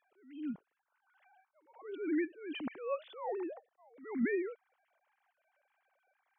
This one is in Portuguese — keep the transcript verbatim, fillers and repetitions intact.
Meu meio.